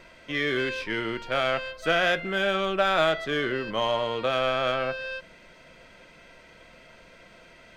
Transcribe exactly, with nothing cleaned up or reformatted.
You shoot her, said Milda to Mulder.